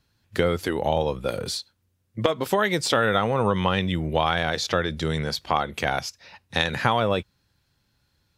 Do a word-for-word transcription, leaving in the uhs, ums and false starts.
go through all of those. But before I get started, I want to remind you why I started doing this podcast and how I like